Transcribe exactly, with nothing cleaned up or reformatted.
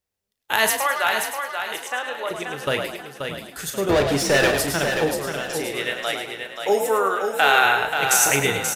As far as I, as far as I, it sounded like it was like, it was like sort of like you said, it was kind of over enunciated and like over uh, excited.